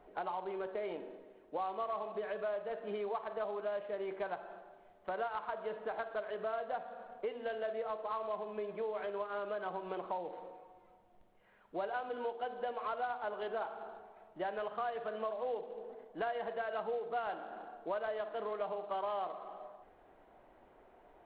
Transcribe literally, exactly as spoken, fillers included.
العظيمتين، وأمرهم بعبادته وحده لا شريك له، فلا أحد يستحق العبادة إلا الذي أطعمهم من جوع وآمنهم من خوف. والأمن مقدم على الغذاء، لأن الخائف المرعوب لا يهدى له بال ولا يقر له قرار.